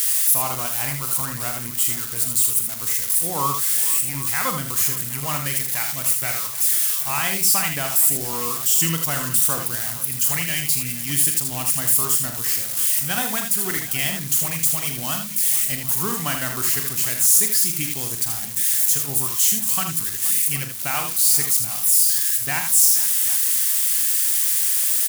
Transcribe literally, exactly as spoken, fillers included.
thought about adding recurring revenue to your business with a membership, or you have a membership and you want to make it that much better. I signed up for Stu McLaren's program in twenty nineteen and used it to launch my first membership. And then I went through it again in twenty twenty-one and grew my membership, which had sixty people at the time, to over two hundred in about six months. That's